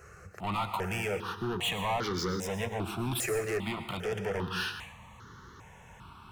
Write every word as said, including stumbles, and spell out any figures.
onako nije uopće važno za, za njegovu funkciju, ovdje je bio pred odborom